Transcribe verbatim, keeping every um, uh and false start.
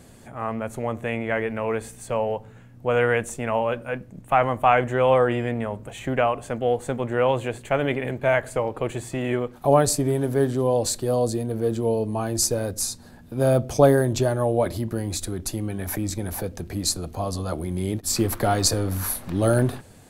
Um, that's the one thing you gotta get noticed. So whether it's, you know, a, a five on five drill or even, you know, a shootout, simple simple drills, just try to make an impact so coaches see you. I want to see the individual skills, the individual mindsets, the player in general, what he brings to a team, and if he's going to fit the piece of the puzzle that we need. See if guys have learned